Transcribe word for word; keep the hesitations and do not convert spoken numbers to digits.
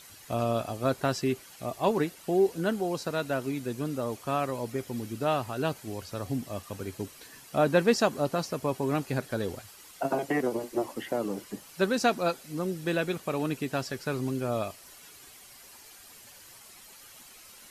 هغه تاسې اوري، خو نن به ورسره د هغوی د ژوند او کار او بیا په موجوده حالات ورسره هم خبرې کوو. درویش صاحب تاسو ته په پروګرام کې هر کله وایي. ډېره مننه، خوشحاله اوسئ. درویش صاحب زموږ بېلابېل خپرونې کې تاسو اکثر زموږ